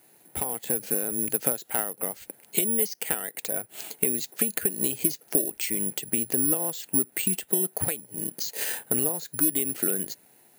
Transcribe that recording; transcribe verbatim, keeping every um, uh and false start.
part of um, the first paragraph. In this character, it was frequently his fortune to be the last reputable acquaintance and last good influence